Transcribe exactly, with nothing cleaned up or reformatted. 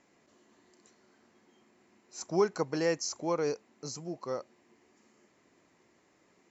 сколько блядь скоро звука